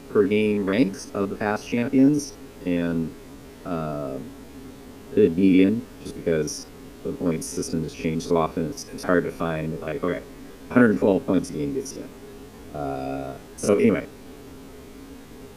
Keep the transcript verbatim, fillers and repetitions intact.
per game ranks of the past champions, and uh, the median, just because the point system has changed so often, it's, it's hard to find, like, okay, one hundred twelve points a game gets you. Uh, so anyway,